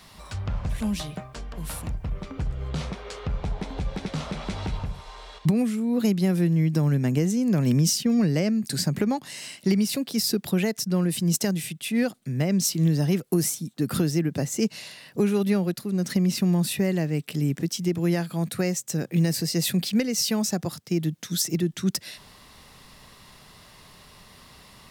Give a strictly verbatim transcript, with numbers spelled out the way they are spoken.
Plongée au fond. Bonjour et bienvenue dans le magazine, dans l'émission L E M tout simplement, l'émission qui se projette dans le Finistère du futur, même s'il nous arrive aussi de creuser le passé. Aujourd'hui, on retrouve notre émission mensuelle avec les Petits Débrouillards Grand Ouest, une association qui met les sciences à portée de tous et de toutes.